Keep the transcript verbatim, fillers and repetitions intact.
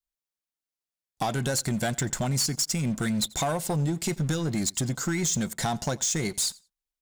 Autodesk Inventor twenty sixteen brings powerful new capabilities to the creation of complex shapes.